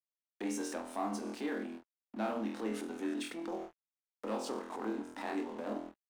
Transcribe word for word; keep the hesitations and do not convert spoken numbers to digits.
Bassist Alfonso Carey not only played for the Village People, but also recorded with Patti LaBelle